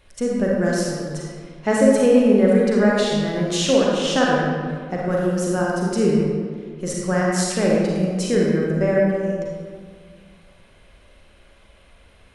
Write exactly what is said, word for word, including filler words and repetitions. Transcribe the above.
Did but wrestled, hesitating in every direction, and in short shuddering at what he was about to do, his glance strayed to the interior of the barricade.